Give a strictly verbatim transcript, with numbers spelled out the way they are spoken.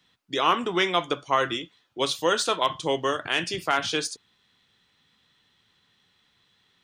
The armed wing of the party was First of October Anti-Fascist